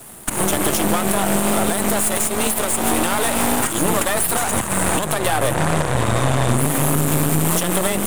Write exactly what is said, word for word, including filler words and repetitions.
centocinquanta, rallenta, sei sinistra sul finale, in uno destra, non tagliare. centoventi.